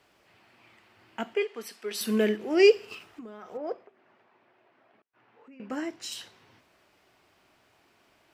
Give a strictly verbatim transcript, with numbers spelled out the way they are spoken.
Apil po sa personal, uy, maot. Uy, batch.